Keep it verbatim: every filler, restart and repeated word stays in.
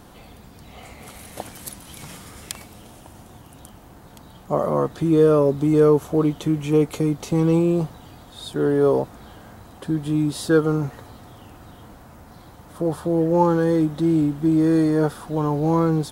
R R P L B O forty-two J K ten E, serial two G seven four four one A D B A F one oh ones.